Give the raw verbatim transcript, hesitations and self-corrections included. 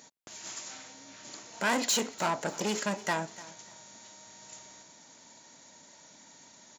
пальчик папа три кота